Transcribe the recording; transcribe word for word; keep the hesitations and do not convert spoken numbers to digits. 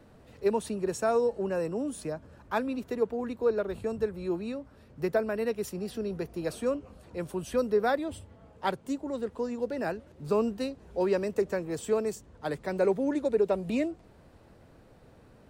Hemos ingresado una denuncia al Ministerio Público en la región del Biobío, de tal manera que se inicie una investigación en función de varios artículos del Código Penal, donde obviamente hay transgresiones al escándalo público, pero también